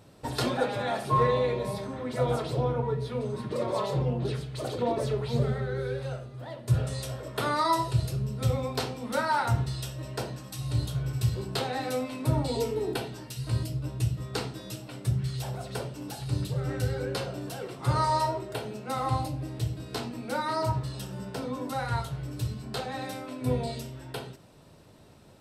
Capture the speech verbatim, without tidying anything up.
Soon as I stay in the schoolyard corner with jewels, we are our fools, starting the room. On the ride, and move. On, no, no, the ride, and move.